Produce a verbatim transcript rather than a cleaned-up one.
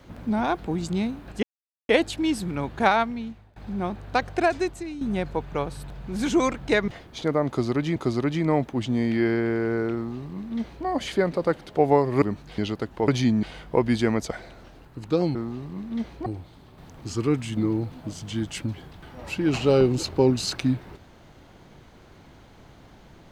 No a później z dziećmi, z wnukami. No tak tradycyjnie po prostu, z żurkiem. Śniadanko z rodzinką, z rodziną, później no święta tak typowo, że tak powiem, rodzinnie objedziemy cały. W domu, no, z rodziną, z dziećmi. Przyjeżdżają z Polski.